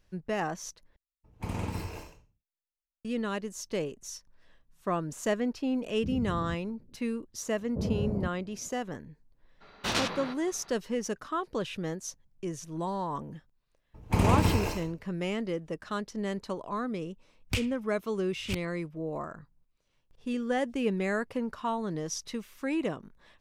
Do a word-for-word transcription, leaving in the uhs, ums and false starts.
Best. The United States from seventeen eighty-nine to seventeen ninety-seven. But the list of his accomplishments is long. Washington commanded the Continental Army in the Revolutionary War. He led the American colonists to freedom